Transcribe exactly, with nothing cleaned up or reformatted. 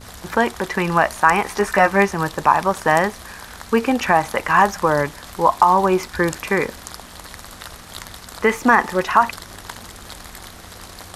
conflict between what science discovers and what the Bible says, we can trust that God's Word will always prove true. This month, we're talking